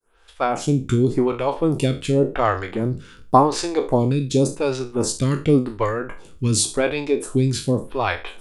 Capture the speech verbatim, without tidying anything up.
Fashion too, he would often capture a ptarmigan, pouncing upon it just as the startled bird was spreading its wings for flight.